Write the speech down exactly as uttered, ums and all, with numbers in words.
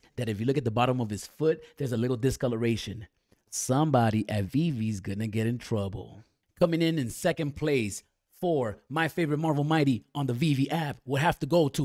that if you look at the bottom of his foot, there's a little discoloration. Somebody at Vivi's gonna get in trouble. Coming in in second place for my favorite Marvel Mighty on the Vivi app would have to go to